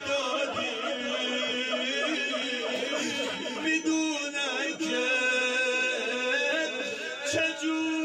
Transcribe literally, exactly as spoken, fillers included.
بدونك